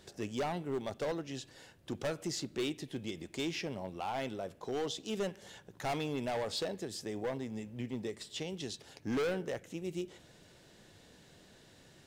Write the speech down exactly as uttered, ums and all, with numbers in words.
the young rheumatologists to participate to the education, online, live course, even coming in our centers. They wanted, during the exchanges, learn the activity.